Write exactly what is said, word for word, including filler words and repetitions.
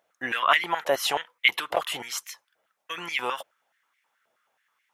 Leur alimentation est opportuniste, omnivore.